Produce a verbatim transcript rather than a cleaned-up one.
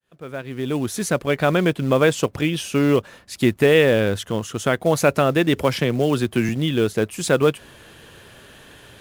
peuvent arriver là aussi. Ça pourrait quand même être une mauvaise surprise sur ce qui était, euh, ce, qu'on, ce à quoi on s'attendait des prochains mois aux États-Unis. Là. Là-dessus, ça doit être...